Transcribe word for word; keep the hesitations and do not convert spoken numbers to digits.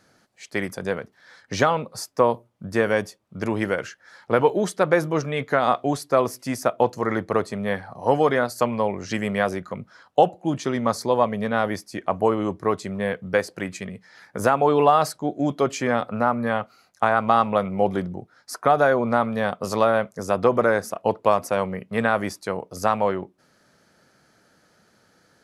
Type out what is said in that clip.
štyridsaťdeväť. Žalm stodeväť, druhý verš. Lebo ústa bezbožníka a ústa lstí sa otvorili proti mne. Hovoria so mnou živým jazykom. Obklúčili ma slovami nenávisti a bojujú proti mne bez príčiny. Za moju lásku útočia na mňa a ja mám len modlitbu. Skladajú na mňa zlé, za dobré sa odplácajú mi nenávisťou za moju